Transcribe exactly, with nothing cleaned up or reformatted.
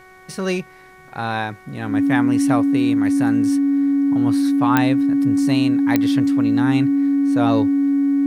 Recently, uh, you know, my family's healthy. My son's almost five. That's insane. I just turned twenty-nine. So